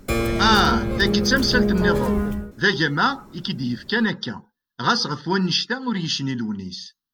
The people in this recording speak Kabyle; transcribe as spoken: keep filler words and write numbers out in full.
Ah, tagi tamsalt nniḍen. D agama i k-id-yefkan akka. Ɣas ɣef wannect-a ur yecni lewnis.